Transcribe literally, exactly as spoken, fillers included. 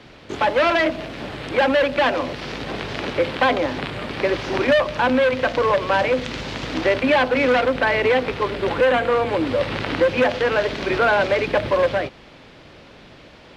Españoles y americanos. España, que descubrió América por los mares, debía abrir la ruta aérea que condujera al Nuevo Mundo. Debía ser la descubridora de América por los aires.